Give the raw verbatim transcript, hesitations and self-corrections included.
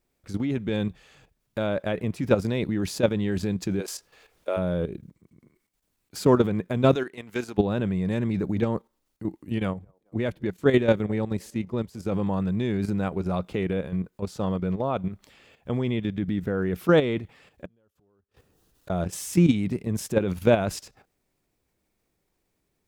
because we had been uh, at, in two thousand eight, we were seven years into this uh, sort of an, another invisible enemy, an enemy that we don't, you know, we have to be afraid of, and we only see glimpses of them on the news, and that was Al-Qaeda and Osama bin Laden. And we needed to be very afraid, and therefore uh, seed instead of vest